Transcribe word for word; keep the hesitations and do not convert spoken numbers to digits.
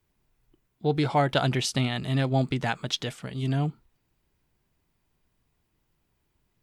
will be hard to understand, and it won't be that much different, you know?